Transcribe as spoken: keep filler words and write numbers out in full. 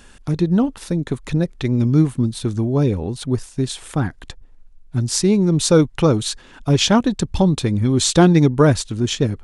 I did not think of connecting the movements of the whales with this fact, and seeing them so close, I shouted to Ponting, who was standing abreast of the ship,